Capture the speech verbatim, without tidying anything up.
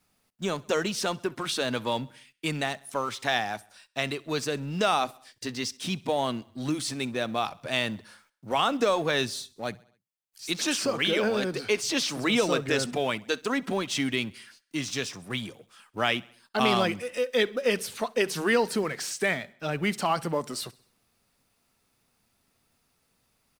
you know, thirty something percent of them in that first half. And it was enough to just keep on loosening them up. And Rondo has, like, it's just so real. It, it's just real so at good. this point. The three-point shooting is just real, right? I mean, um, like, it, it, it's it's real to an extent. Like, we've talked about this